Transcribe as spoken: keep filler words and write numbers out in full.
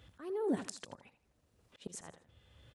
I know that story, she said.